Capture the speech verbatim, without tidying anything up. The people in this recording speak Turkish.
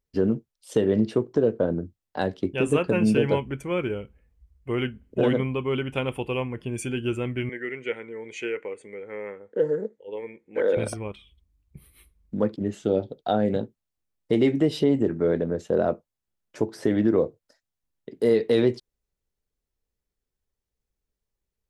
Canım seveni çoktur efendim. Ya Erkekte de zaten şey kadında da. muhabbeti var ya. Böyle boynunda böyle bir tane fotoğraf makinesiyle gezen birini görünce hani onu şey yaparsın böyle. Ha, adamın makinesi var. Makinesi var. Aynen. Hele bir de şeydir böyle mesela. Çok sevilir o. E, evet